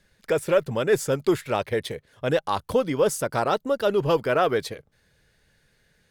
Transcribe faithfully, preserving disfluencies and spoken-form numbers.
કસરત મને સંતુષ્ટ રાખે છે અને આખો દિવસ સકારાત્મક અનુભવ કરાવે છે.